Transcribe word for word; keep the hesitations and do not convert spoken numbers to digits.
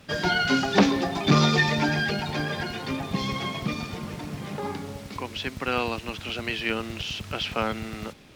Com sempre, les nostres emissions es fan